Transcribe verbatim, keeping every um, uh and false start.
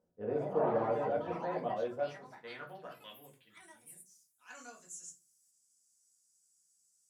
It is pretty awesome. I'm just saying, well, is that sustainable, that level of convenience? I don't know if it's just...